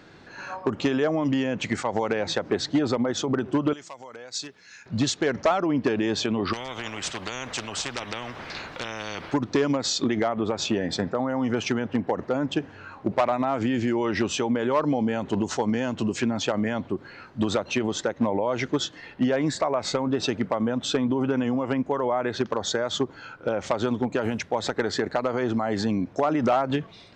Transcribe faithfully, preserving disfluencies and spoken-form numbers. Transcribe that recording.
Porque ele é um ambiente que favorece a pesquisa, mas, sobretudo, ele favorece despertar o interesse no jovem, no estudante, no cidadão, eh, por temas ligados à ciência. Então, é um investimento importante. O Paraná vive hoje o seu melhor momento do fomento, do financiamento dos ativos tecnológicos, e a instalação desse equipamento, sem dúvida nenhuma, vem coroar esse processo, eh, fazendo com que a gente possa crescer cada vez mais em qualidade,